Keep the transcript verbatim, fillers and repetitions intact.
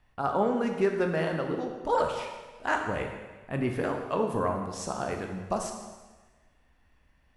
Uh, only give the man a little push, that way, and he fell over on the side and busted.